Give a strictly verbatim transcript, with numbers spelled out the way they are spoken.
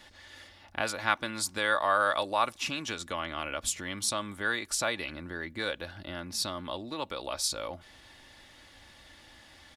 As it happens, there are a lot of changes going on at Upstream, some very exciting and very good, and some a little bit less so.